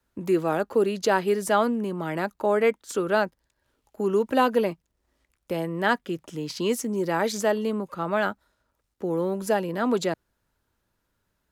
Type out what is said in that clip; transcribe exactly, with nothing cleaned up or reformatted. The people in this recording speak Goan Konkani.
दिवाळखोरी जाहीर जावन निमाण्या कॉडेट स्टोरांत कुलूप लागलें तेन्ना कितलींशींच निराश जाल्लीं मुखामळां पळोवंक जालीं ना म्हज्यान.